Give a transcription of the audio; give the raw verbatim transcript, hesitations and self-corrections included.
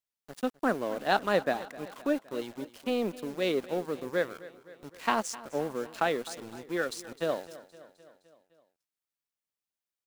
I took my load at my back, and quickly we came to wade over the river, and passed over tiresome and wearisome hills.